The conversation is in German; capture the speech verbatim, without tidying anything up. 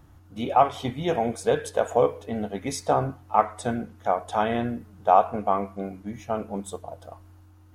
Die Archivierung selbst erfolgt in Registern, Akten, Karteien, Datenbanken, Büchern usw.